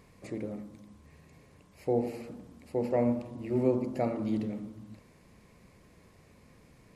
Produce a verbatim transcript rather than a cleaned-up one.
Tudor. For, for from you will become leader.